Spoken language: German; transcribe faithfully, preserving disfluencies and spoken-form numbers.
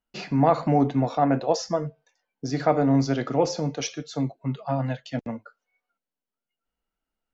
Mahmoud Mohammed Osman, Sie haben unsere große Unterstützung und Anerkennung.